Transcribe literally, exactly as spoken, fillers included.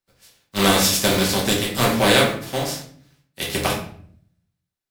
On a un système de santé qui est incroyable en France et qui n'est pas